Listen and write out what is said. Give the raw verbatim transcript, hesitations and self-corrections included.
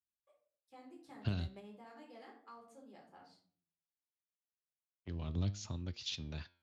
Kendi kendine He, meydana gelen altın yatar. yuvarlak sandık içinde.